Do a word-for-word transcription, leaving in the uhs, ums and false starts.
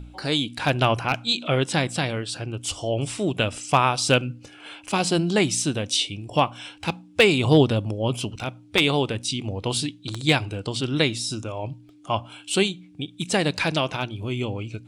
可以看到它一而再再而三的重复的发生发生类似的情况，它背后的模组，它背后的基模都是一样的，都是类似的哦。好，所以你一再的看到它，你会有一个